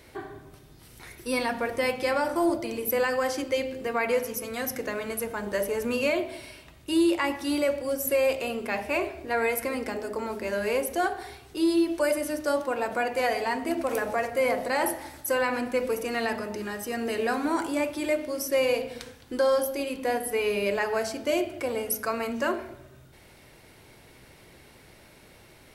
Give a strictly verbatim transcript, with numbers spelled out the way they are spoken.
Y en la parte de aquí abajo utilicé la washi tape de varios diseños, que también es de Fantasías Miguel. Y aquí le puse encaje, la verdad es que me encantó cómo quedó esto. Y pues eso es todo por la parte de adelante. Por la parte de atrás solamente pues tiene la continuación del lomo. Y aquí le puse dos tiritas de la washi tape que les comento.